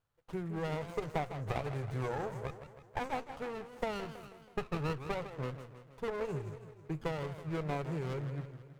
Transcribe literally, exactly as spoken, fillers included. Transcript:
to uh, if I've invited you over, I have to serve refreshments to me because you're not here and you